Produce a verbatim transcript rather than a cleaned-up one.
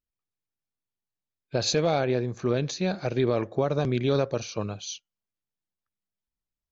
La seva àrea d'influència arriba al quart de milió de persones.